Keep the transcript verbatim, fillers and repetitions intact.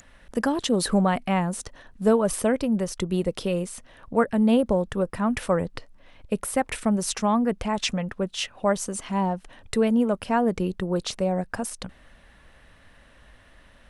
The gauchos whom I asked, though asserting this to be the case, were unable to account for it, except from the strong attachment which horses have to any locality to which they are accustomed.